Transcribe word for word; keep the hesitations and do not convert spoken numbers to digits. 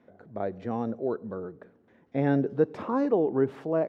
by John Ortberg. And the title reflects